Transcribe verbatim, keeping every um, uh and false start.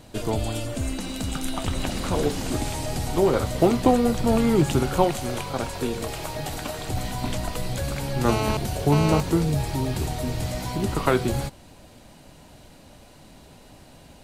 と思います。カオス。どうやら混沌の意味するカオスから来ているのですね。なので、こんな風に書かれています。